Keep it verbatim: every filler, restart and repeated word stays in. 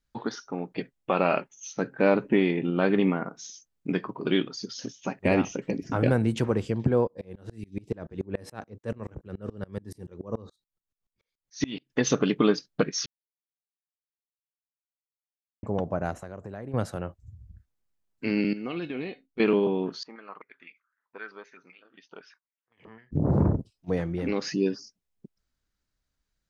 Ojo, es como que para sacarte lágrimas de cocodrilo, ¿sí? O sea, sacar y Mira, sacar y a mí me sacar. han dicho, por ejemplo, eh, no sé si viste la película esa, Eterno Resplandor de una mente sin recuerdos. Sí, esa película es preciosa. Como para sacarte lágrimas o no. Mm, No le lloré, pero sí me la repetí. Tres veces me la he visto esa. Ujú. Bien, bien. No, sí es.